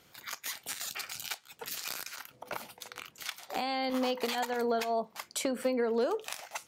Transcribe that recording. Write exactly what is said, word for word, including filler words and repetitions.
And make another little two finger loop